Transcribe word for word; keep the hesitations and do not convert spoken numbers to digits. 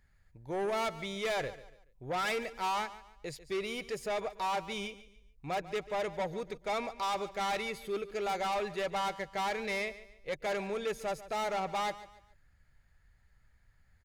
Goa beer, wine आ spirit सब आदि मद्य पर बहुत कम आबकारी शुल्क लगाओल जयबाक कारणेँ एकर मूल्य सस्ता रहबाक